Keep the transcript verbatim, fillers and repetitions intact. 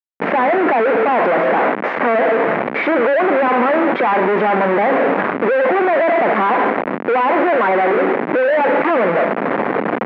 सायंकाळी पाच वाजता. स्थळ श्री गोड ब्राह्मण चार पूजा मंडळ, गोकुळनगर पठार, वारजे मायवाडी, पुणे अठ्ठावन्न.